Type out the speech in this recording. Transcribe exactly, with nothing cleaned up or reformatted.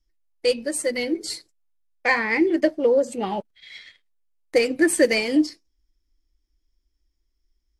Take the syringe and with a closed mouth. Take the syringe